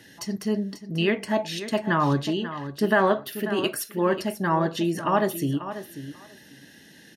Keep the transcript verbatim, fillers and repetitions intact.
patented near-touch technology developed for the Explore Technologies Odyssey